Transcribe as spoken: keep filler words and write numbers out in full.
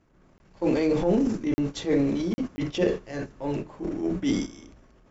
Koh Eng Hoon Lim Cherng Yih Richard and Ong Koh Bee